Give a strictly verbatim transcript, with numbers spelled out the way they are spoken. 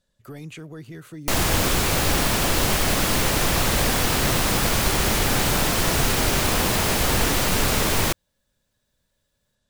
Grainger, we're here for you.